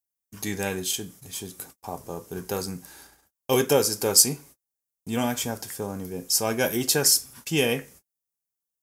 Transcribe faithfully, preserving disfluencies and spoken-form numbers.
do that, it should it should pop up, but it doesn't. Oh, it does. It does. See, you don't actually have to fill any of it. So I got H S P A,